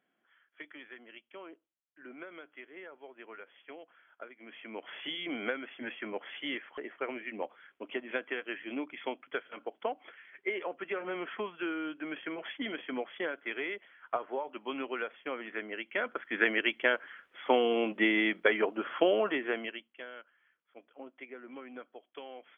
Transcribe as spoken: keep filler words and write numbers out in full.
fait que les Américains ont le même intérêt à avoir des relations avec M. Morsi, même si M. Morsi est frère, est frère musulman. Donc il y a des intérêts régionaux qui sont tout à fait importants. Et on peut dire la même chose de, de M. Morsi. M. Morsi a intérêt à avoir de bonnes relations avec les Américains, parce que les Américains sont des bailleurs de fonds, les Américains sont, ont également une importance